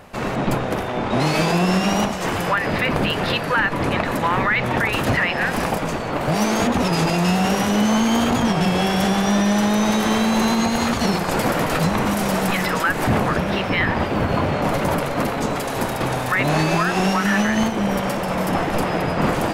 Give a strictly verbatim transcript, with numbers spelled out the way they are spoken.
one fifty, keep left into long right three, tightens. Into left four, keep in. Right four, one hundred.